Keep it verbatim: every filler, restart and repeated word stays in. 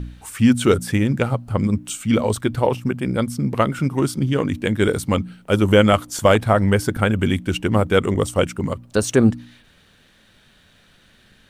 viel zu erzählen gehabt, haben uns viel ausgetauscht mit den ganzen Branchengrößen hier und ich denke, da ist man, also wer nach zwei Tagen Messe keine belegte Stimme hat, der hat irgendwas falsch gemacht. Das stimmt.